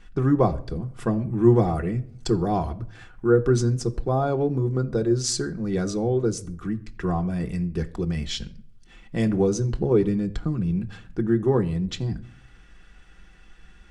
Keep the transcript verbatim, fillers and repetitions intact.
The rubato, from rubare, to rob, represents a pliable movement that is certainly as old as the Greek drama in declamation, and was employed in intoning the Gregorian chant.